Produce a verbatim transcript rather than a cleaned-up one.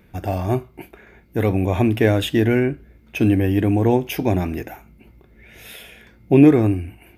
다 여러분과 함께 하시기를 주님의 이름으로 축원합니다. 오늘은